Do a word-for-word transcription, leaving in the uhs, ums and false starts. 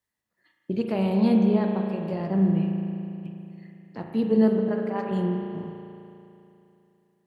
Jadi kayaknya dia pakai garam deh. Tapi benar-benar garing.